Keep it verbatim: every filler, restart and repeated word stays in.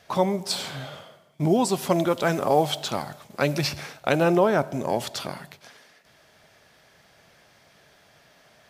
kommt Mose von Gott einen Auftrag, eigentlich einen erneuerten Auftrag.